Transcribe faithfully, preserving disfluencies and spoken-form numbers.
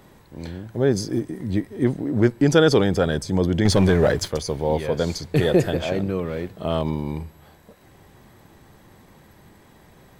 Mm-hmm. I mean, it's, it, you, if, with internet or no internet, you must be doing something right, first of all, yes. for them to pay attention. I know, right? Um,